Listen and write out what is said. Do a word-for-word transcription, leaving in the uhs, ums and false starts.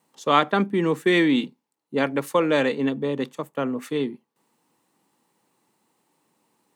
So a tampi no fewi yarde follere ina ɓeyda coftal no fewi.